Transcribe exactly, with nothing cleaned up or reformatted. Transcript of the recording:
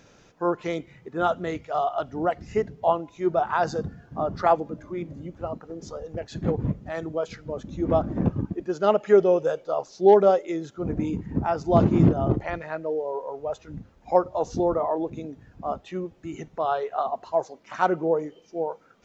hurricane. It did not make uh, a direct hit on Cuba as it uh, traveled between the Yucatan Peninsula in Mexico and westernmost Cuba. It does not appear, though, that uh, Florida is going to be as lucky. The Panhandle or, or western part of Florida are looking uh, to be hit by uh, a powerful Category four